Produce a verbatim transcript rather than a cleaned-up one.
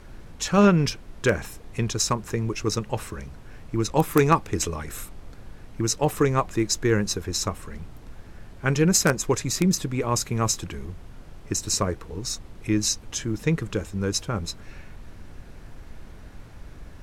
turned death into something which was an offering. He was offering up his life. He was offering up the experience of his suffering. And in a sense, what he seems to be asking us to do, his disciples, is to think of death in those terms.